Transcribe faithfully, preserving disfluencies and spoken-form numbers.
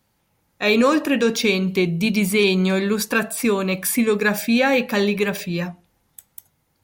È inoltre docente di disegno, illustrazione, xilografia e calligrafia.